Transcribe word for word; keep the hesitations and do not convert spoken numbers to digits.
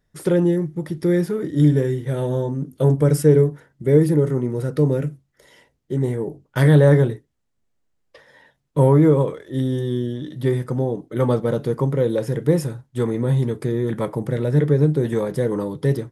Extrañé un poquito eso y le dije a, um, a un parcero, veo y si nos reunimos a tomar. Y me dijo, hágale, hágale. Obvio. Y yo dije como, lo más barato de comprar es la cerveza. Yo me imagino que él va a comprar la cerveza, entonces yo voy a llevar una botella.